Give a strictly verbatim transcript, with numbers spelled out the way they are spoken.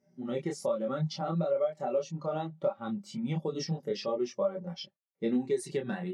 اونایی که سالمن چند برابر تلاش میکنن تا هم تیمی خودشون فشار بهش وارد نشه. یعنی اون کسی که مریض